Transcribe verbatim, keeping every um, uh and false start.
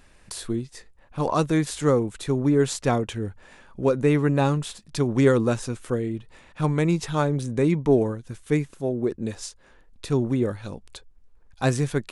Sweet, how others strove till we are stouter, what they renounced till we are less afraid, how many times they bore the faithful witness till we are helped, as if a